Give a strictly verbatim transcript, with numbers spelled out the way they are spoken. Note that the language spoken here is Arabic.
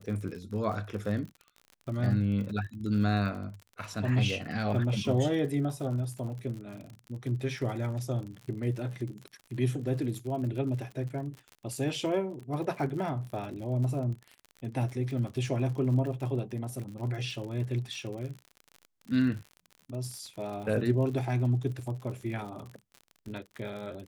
مرتين في الاسبوع اكل، فاهم؟ تمام. يعني لحد ما احسن طب حاجه مش يعني، اه طب ما حاجه اوبشن. الشواية دي مثلا يا اسطى ممكن ممكن تشوي عليها مثلا كمية أكل كبير في بداية الأسبوع من غير ما تحتاج، فاهم؟ أصل هي الشواية واخدة حجمها، فاللي هو مثلا أنت هتلاقيك لما بتشوي عليها كل مرة بتاخد قد إيه، مثلا ربع الشواية تلت الشواية امم بس. ف... فدي تقريبا. برضو حاجة ممكن تفكر فيها، إنك آه،